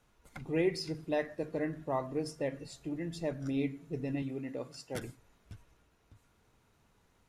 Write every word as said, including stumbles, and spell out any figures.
Grades reflect the current progress that students have made within a unit of study.